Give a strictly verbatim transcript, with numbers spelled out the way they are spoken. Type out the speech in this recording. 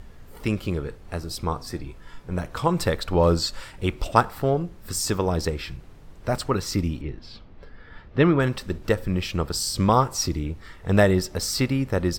thinking of it as a smart city. And that context was a platform for civilization. That's what a city is. Then we went into the definition of a smart city, and that is a city that is